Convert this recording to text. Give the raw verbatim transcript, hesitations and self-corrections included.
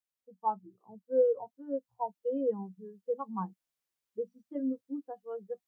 coupable. On peut, on peut se tromper et on peut, c'est normal. Le système nous pousse à choisir